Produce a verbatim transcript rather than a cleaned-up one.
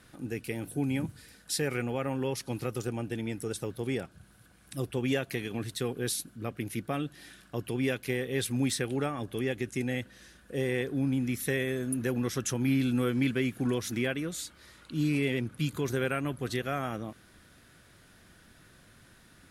de que en junio se renovaron los contratos de mantenimiento de esta autovía. Autovía que, como he dicho, es la principal, autovía que es muy segura, autovía que tiene eh, un índice de unos ocho mil, nueve mil vehículos diarios y en picos de verano pues llega a